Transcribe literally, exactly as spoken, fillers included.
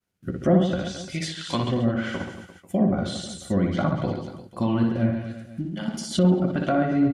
The process is controversial. Forecasts, for example, call it a not so appetizing